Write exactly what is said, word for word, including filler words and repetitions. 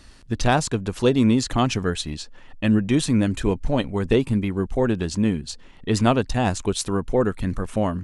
The task of deflating these controversies and reducing them to a point where they can be reported as news is not a task which the reporter can perform.